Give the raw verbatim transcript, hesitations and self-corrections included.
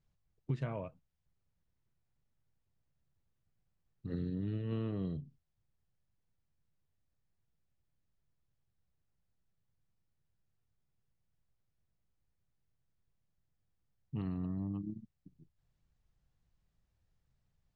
ผู้เช่าอ่ะอืมอืม